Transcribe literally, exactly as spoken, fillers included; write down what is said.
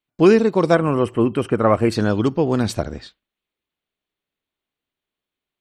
¿Podéis recordarnos los productos que trabajáis en el grupo? Buenas tardes.